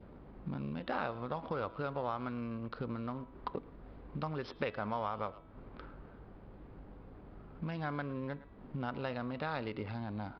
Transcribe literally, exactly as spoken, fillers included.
มันไม่ได้เราต้องคุยกับเพื่อนเพราะว่ามันคือมันต้องต้อง respect กันเพราะว่าแบบไม่งั้นมันนัดอะไรกันไม่ได้เลยดิถ้างั้นน่ะ